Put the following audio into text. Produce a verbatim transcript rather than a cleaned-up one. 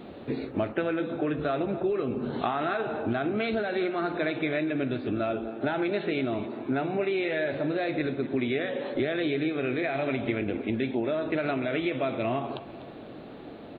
மற்றவர்களுக்கு கொடுத்தாலும் கூடும். ஆனால் நன்மைகள் அதிகமாக கிடைக்க வேண்டும் என்று சொன்னால் நாம் என்ன செய்யணும்? நம்முடைய சமுதாயத்தில் இருக்கக்கூடிய ஏழை எளியவர்களை அரவணைக்க வேண்டும். இன்றைக்கு உலகத்தில் நாம் நிறைய பார்க்கிறோம்.